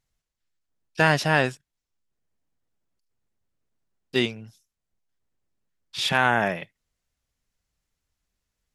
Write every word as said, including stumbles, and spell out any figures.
ใช่ใช่จริงใช่